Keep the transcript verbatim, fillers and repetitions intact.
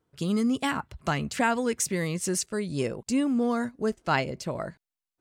in the app. Find travel experiences for you. Do more with Viator.